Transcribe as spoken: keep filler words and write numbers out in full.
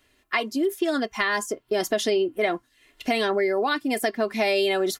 I do feel in the past, you know, especially, you know, depending on where you're walking, it's like, okay, you know, we just